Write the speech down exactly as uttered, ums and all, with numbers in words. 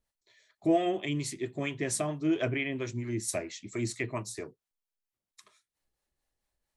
com a, com a intenção de abrir em dois mil e seis, e foi isso que aconteceu.